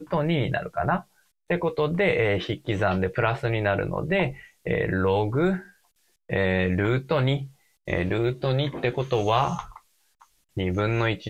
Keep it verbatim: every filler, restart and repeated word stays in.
とにになるかな。ってことで、えー、引き算でプラスになるので、えー、ログ、えー、ルートに、えー、ルートにってことは、にぶんのいち